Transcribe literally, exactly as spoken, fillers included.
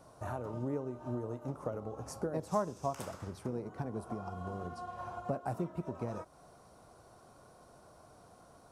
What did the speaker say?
I had a really, really incredible experience. It's hard to talk about because it's really, it kind of goes beyond words, but I think people get it.